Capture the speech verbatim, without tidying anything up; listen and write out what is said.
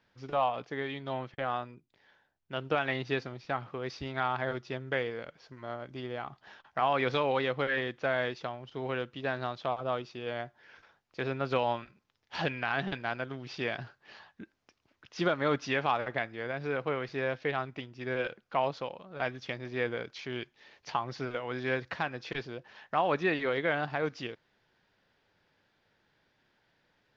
不知道这个运动非常能锻炼一些什么像核心啊，还有肩背的什么力量。然后有时候我也会在小红书或者 B 站上刷到一些就是那种很难很难的路线，基本没有解法的感觉，但是会有一些非常顶级的高手来自全世界的去尝试的，我就觉得看的确实。然后我记得有一个人还有解